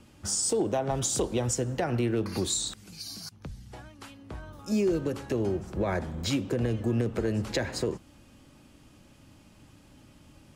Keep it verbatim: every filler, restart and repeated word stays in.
Masuk dalam sup yang sedang direbus. Ya betul, wajib kena guna perencah sup.